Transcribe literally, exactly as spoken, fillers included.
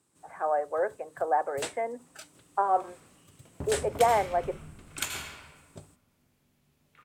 how I work and collaboration. Um, it, again, like it's